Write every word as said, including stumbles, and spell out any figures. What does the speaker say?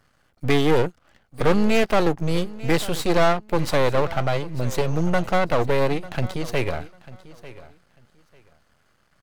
बेयो रन्ने तालुकनि बेसुसिरा पन्चायतआव थानाय मोनसे मुंदांखा दावबायारि थांखि जायगा।